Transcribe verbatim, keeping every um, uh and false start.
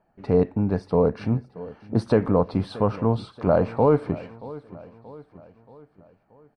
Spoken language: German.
Varietäten des Deutschen ist der Glottisverschluss gleich häufig.